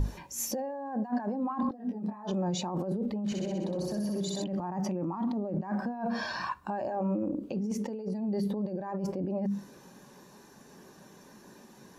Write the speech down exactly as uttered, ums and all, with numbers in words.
Să, dacă avem martori prin preajmă și au văzut incidentul, să solicităm declarațiile martorului. Dacă um, există leziuni destul de grave, este bine